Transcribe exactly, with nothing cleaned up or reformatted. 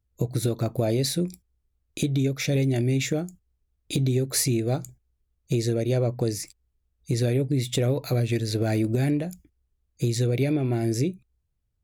Okuzooka kwa Yesu, Idi y'okushara enyamaishwa, Idi y'okusiiba, eizooba ry'abakozi, eizooba ry'okwizukiraho abajulizi ba Uganda, eizooba ry'amamanzi,